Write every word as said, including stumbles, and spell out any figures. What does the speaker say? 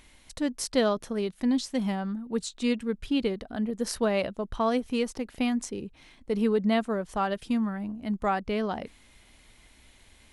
stood still till he had finished the hymn, which Jude repeated under the sway of a polytheistic fancy that he would never have thought of humoring in broad daylight.